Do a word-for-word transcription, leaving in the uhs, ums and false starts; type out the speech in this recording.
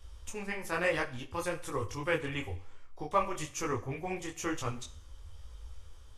총생산의 약 이 퍼센트로 두 배 늘리고 국방부 지출을 공공지출 전